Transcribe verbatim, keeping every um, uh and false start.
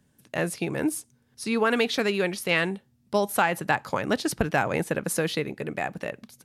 as humans. So you want to make sure that you understand both sides of that coin. Let's just put it that way instead of associating good and bad with it.